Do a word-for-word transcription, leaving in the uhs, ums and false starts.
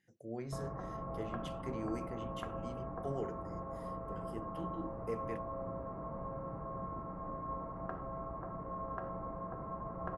coisa que a gente criou e que a gente vive por, né? Porque tudo é per